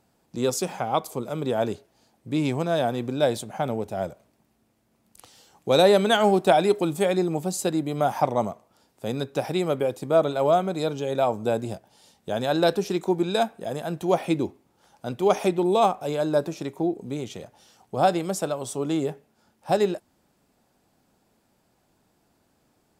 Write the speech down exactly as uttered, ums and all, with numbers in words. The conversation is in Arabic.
ليصح عطف الأمر عليه، به هنا يعني بالله سبحانه وتعالى. ولا يمنعه تعليق الفعل المفسر بما حرم، فإن التحريم باعتبار الأوامر يرجع إلى أضدادها، يعني ألا تشركوا بالله يعني أن توحدوا، أن توحدوا الله أي ألا تشركوا به شيئا. وهذه مسألة أصولية، هل